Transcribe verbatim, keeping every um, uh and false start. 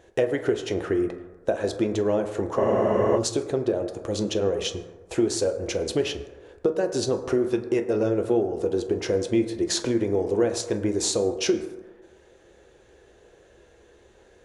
Every Christian creed that has been derived from Christ must have come down to the present generation through a certain transmission. But that does not prove that it alone of all that has been transmuted, excluding all the rest, can be the sole truth.